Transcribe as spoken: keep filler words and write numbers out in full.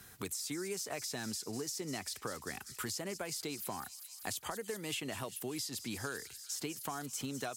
with SiriusXM's Listen Next program, presented by State Farm. As part of their mission to help voices be heard, State Farm teamed up